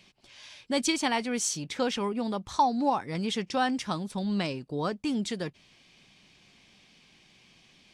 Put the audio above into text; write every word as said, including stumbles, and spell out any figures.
那接下来就是洗车时候用的泡沫，人家是专程从美国定制的。